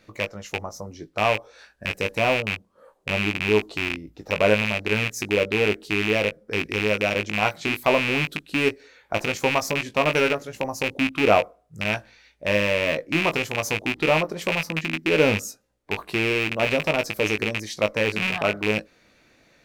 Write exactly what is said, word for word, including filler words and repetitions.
que é a transformação digital. É, tem até um, um amigo meu que, que trabalha numa grande seguradora, que ele, era, ele é da área de marketing, ele fala muito que a transformação digital, na verdade, é uma transformação cultural, né? É, e uma transformação cultural é uma transformação de liderança, porque não adianta nada você fazer grandes estratégias,